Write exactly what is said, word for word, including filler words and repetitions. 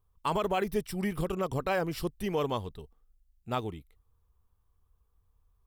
আমার বাড়িতে চুরির ঘটনা ঘটায় আমি সত্যিই মর্মাহত। নাগরিক